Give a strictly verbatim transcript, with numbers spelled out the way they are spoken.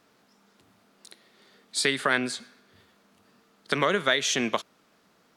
See, friends, the motivation behind